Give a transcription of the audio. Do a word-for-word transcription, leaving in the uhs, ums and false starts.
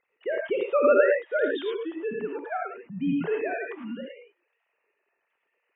Mi ha chiesto ad Alexa e i suoi assistenti vocali di pregare con lei.